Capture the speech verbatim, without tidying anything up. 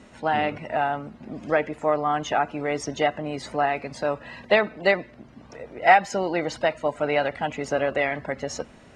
flag um, right before launch. Aki raised the Japanese flag, and so they're they're absolutely respectful for the other countries that are there and participate.